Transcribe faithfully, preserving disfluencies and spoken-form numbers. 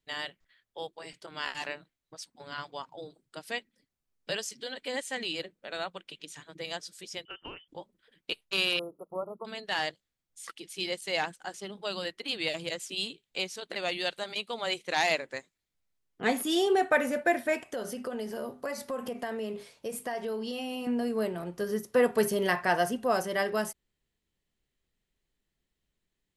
caminar o puedes tomar pues, un agua o un café. Pero si tú no quieres salir, ¿verdad? Porque quizás no tengas suficiente tiempo, eh, eh, te puedo recomendar si, que- si deseas hacer un juego de trivias y así eso te va a ayudar también como a distraerte. Ay, sí, me parece perfecto, sí, con eso, pues porque también está lloviendo y bueno, entonces, pero pues en la casa sí puedo hacer algo así.